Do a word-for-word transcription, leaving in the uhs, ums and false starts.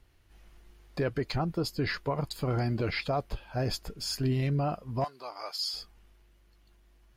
Der bekannteste Sportverein der Stadt heißt Sliema Wanderers.